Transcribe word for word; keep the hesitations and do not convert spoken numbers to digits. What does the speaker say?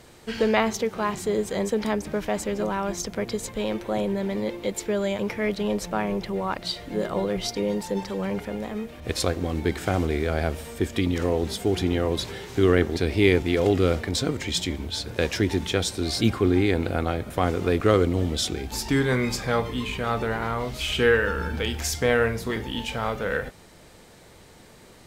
The master classes and sometimes the professors allow us to participate and play in them, and it, it's really encouraging and inspiring to watch the older students and to learn from them. It's like one big family. I have fifteen-year-olds, fourteen-year-olds who are able to hear the older conservatory students. They're treated just as equally, and, and I find that they grow enormously. Students help each other out, share the experience with each other.